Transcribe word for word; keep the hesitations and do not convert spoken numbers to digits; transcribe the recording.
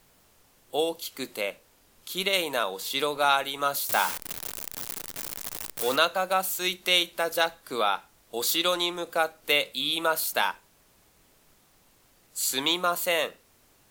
大きくてきれいなお城がありました。お腹が空いていたジャックはお城に向かって言いました。すみません。